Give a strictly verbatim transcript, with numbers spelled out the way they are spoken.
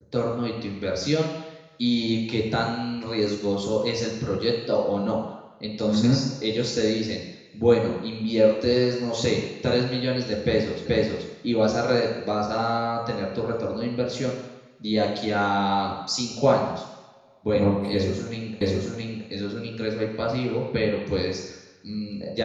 retorno de tu inversión y qué tan riesgoso es el proyecto o no. Entonces, uh-huh. ellos te dicen, bueno, inviertes, no sé, tres millones de pesos, pesos y vas a, re, vas a tener tu retorno de inversión de aquí a cinco años. Bueno, okay. eso, es un, eso, es un, eso es un ingreso ahí pasivo, pero pues mmm, ya